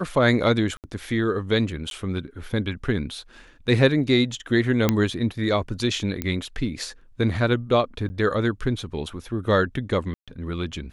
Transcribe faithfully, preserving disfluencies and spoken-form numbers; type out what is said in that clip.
terrifying others with the fear of vengeance from the offended prince, they had engaged greater numbers into the opposition against peace than had adopted their other principles with regard to government and religion.